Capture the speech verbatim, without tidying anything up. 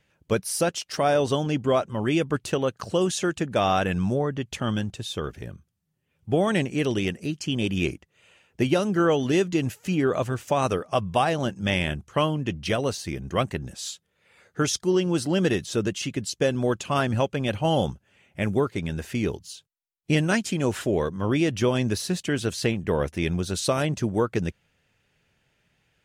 But such trials only brought Maria Bertilla closer to God and more determined to serve Him. Born in Italy in eighteen eighty-eight, the young girl lived in fear of her father, a violent man prone to jealousy and drunkenness. Her schooling was limited so that she could spend more time helping at home and working in the fields. In nineteen oh four, Maria joined the Sisters of Saint Dorothy and was assigned to work in the